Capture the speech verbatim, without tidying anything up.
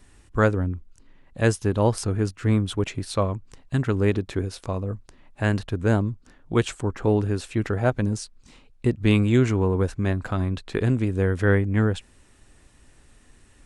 brethren, as did also his dreams which he saw, and related to his father, and to them, which foretold his future happiness, it being usual with mankind to envy their very nearest